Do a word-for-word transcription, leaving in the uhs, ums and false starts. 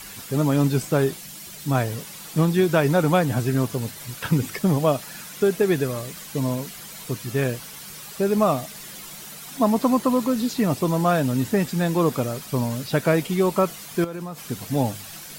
でね、まあ、よんじゅっさいまえ、よんじゅう代になる前に始めようと思ってたんですけども、まあ、そういった意味ではその時で、それでまあ、まあ、もともと僕自身はその前のにせんいちねん頃から、その、社会起業家って言われますけども、